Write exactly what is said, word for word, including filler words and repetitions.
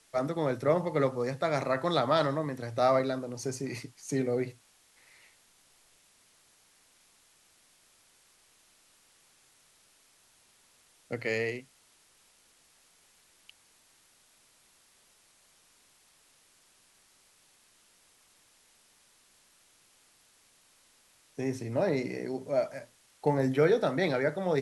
jugando con el trompo que lo podía hasta agarrar con la mano, ¿no? Mientras estaba bailando, no sé si, si lo vi. Ok, sí, sí, ¿no? Y eh, u- a- eh, con el yoyo también, había como